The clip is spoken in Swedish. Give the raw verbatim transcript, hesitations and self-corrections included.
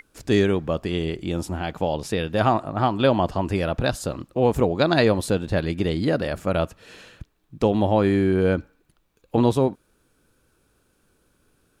det är rubbat i, i en sån här kvalserie. Det han, handlar om att hantera pressen. Och frågan är ju om Södertälje grejer det, för att de har ju, om de så